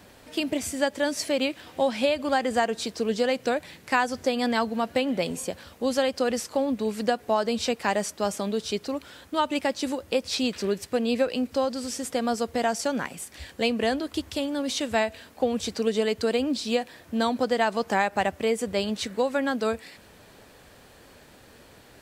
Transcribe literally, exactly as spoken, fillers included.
quem precisa transferir ou regularizar o título de eleitor, caso tenha, né, alguma pendência. Os eleitores com dúvida podem checar a situação do título no aplicativo e-Título, disponível em todos os sistemas operacionais. Lembrando que quem não estiver com o título de eleitor em dia não poderá votar para presidente, governador,